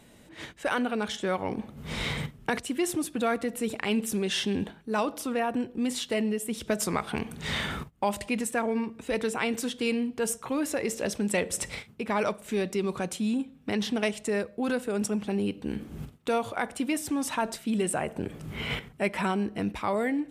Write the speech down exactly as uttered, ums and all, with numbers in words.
Für andere nach Störung. Aktivismus bedeutet, sich einzumischen, laut zu werden, Missstände sichtbar zu machen. Oft geht es darum, für etwas einzustehen, das größer ist als man selbst, egal ob für Demokratie, Menschenrechte oder für unseren Planeten. Doch Aktivismus hat viele Seiten. Er kann empowern,